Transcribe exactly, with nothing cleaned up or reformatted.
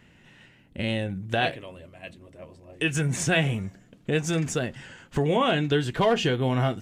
And that I can only imagine what that was like. It's insane. It's insane. For one, there's a car show going on